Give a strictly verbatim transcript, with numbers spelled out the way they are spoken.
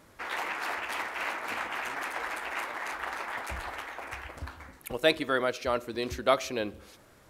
Well, thank you very much, John, for the introduction. And